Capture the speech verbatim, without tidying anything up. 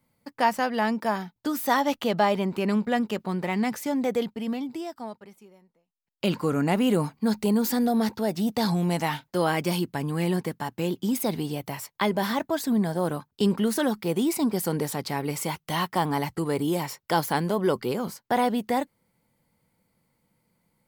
Casa Blanca. Tú sabes que Biden tiene un plan que pondrá en acción desde el primer día como presidente. El coronavirus nos tiene usando más toallitas húmedas, toallas y pañuelos de papel y servilletas. Al bajar por su inodoro, incluso los que dicen que son desechables se atacan a las tuberías, causando bloqueos. Para evitar